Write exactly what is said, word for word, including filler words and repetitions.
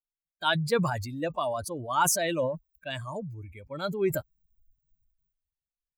ताज्या भाजिल्ल्या पावाचो वास आयलो काय हांव भुरगेपणांत वयतां.